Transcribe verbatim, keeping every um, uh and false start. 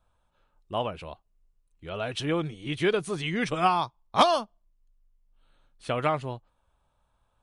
老板说：“原来只有你觉得自己愚蠢啊！”啊！小张说：“